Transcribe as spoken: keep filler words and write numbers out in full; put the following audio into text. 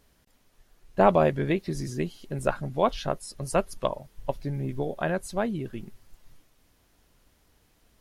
Dabei bewegte sie sich in Sachen Wortschatz und Satzbau auf dem Niveau einer Zweijährigen.